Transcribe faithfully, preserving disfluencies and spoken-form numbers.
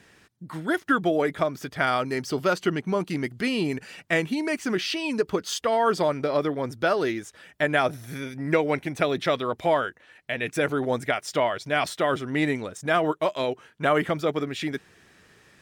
Grifter boy comes to town named Sylvester McMonkey McBean, and he makes a machine that puts stars on the other one's bellies, and now th- no one can tell each other apart, and it's everyone's got stars. Now stars are meaningless. Now we're, uh-oh, now he comes up with a machine that...